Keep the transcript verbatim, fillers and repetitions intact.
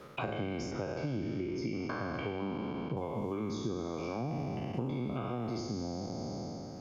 Administrativ liegt sie im Kanton Roquebrune-sur-Argens und im Arrondissement